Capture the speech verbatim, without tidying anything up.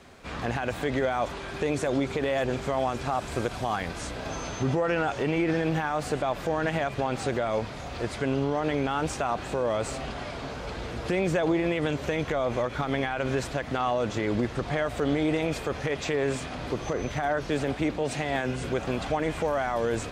and how to figure out things that we could add and throw on top for the clients. We brought in an Eden in-house about four and a half months ago. It's been running nonstop for us. Things that we didn't even think of are coming out of this technology. We prepare for meetings, for pitches. We're putting characters in people's hands within twenty-four hours.